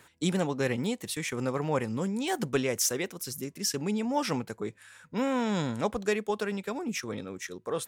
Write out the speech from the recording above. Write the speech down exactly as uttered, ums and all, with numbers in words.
И именно благодаря ней ты все еще в Неверморе. Но нет, блядь, советоваться с директрисой мы не можем. И такой, м-м, опыт Гарри Поттера никому ничего не научил. Просто